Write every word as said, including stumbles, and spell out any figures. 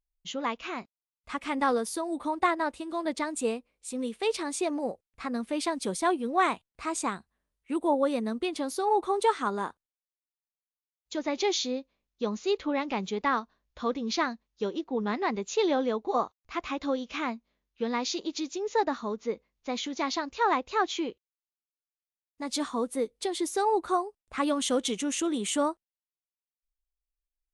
书来看。他看到了孙悟空大闹天宫的章节，心里非常羡慕，他能飞上九霄云外。他想，如果我也能变成孙悟空就好了。就在这时，永熙突然感觉到头顶上有一股暖暖的气流流过，他抬头一看，原来是一只金色的猴子在书架上跳来跳去。那只猴子正是孙悟空，他用手指住书里说：